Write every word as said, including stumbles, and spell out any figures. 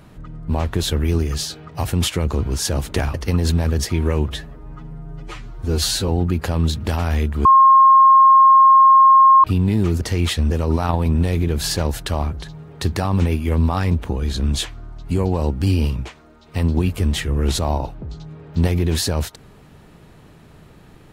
Marcus Aurelius often struggled with self-doubt. In his methods he wrote, "The soul becomes dyed with." He knew the temptation that allowing negative self-talk to dominate your mind poisons your well-being and weakens your resolve. Negative self